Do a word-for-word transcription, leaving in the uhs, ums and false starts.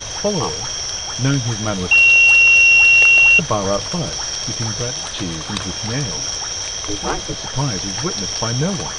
Follower known his man with the bar outside, eating bread, cheese, and drinking ale. His lack of supplies is witnessed by no one.